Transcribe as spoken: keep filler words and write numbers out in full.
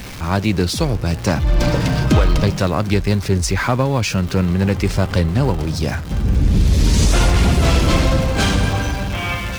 عديد الصعوبات. والبيت الأبيض ينفي انسحاب واشنطن من الاتفاق النووي.